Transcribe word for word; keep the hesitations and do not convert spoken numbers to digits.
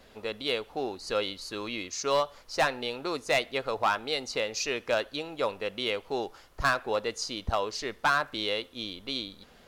的猎户，所以俗语说，像宁录在耶和华面前是个英勇的猎户。他国的起头是巴别以利，